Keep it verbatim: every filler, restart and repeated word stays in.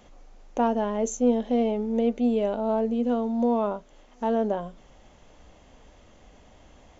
But I think he may be a little more elegant.